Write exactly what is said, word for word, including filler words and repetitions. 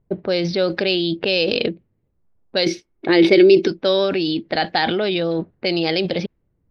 Pues yo creí que, pues, al ser mi tutor y tratarlo, yo tenía la impresión